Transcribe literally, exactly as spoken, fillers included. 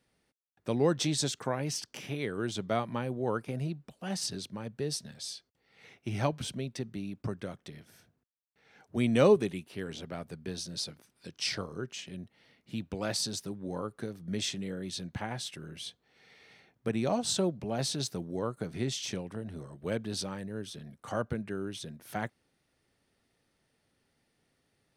The Lord Jesus Christ cares about my work, and He blesses my business. He helps me to be productive. We know that He cares about the business of the church, and He blesses the work of missionaries and pastors. But He also blesses the work of His children who are web designers and carpenters and fact